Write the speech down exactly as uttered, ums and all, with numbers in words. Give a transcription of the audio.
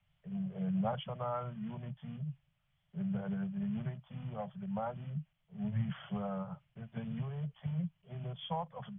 in, in national unity, in the, the, the unity of the Mali, with uh, the unity in a sort of